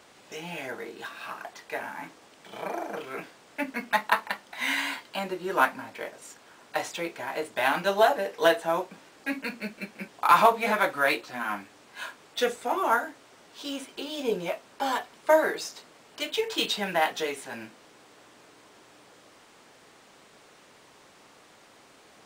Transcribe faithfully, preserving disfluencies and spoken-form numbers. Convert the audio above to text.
very hot guy. And if you like my dress, a street guy is bound to love it. Let's hope. I hope you have a great time. Jafar, he's eating it, but first, did you teach him that, Jason?